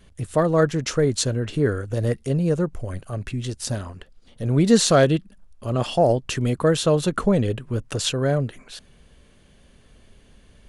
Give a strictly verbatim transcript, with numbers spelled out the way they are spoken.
a far larger trade centered here than at any other point on Puget Sound, and we decided on a halt to make ourselves acquainted with the surroundings.